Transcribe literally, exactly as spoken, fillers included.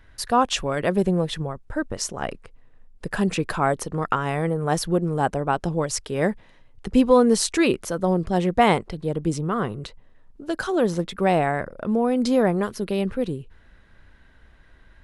Scotchward, everything looked more purpose-like. The country carts had more iron and less wooden leather about the horse gear. The people in the streets, although in pleasure bent, had yet a busy mind. The colours looked grayer, more endearing, not so gay and pretty.